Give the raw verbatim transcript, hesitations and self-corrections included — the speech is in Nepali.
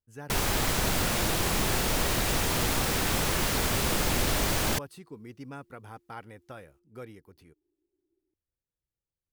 पछिको मितिमा प्रभाव पार्ने तय गरिएको थियो।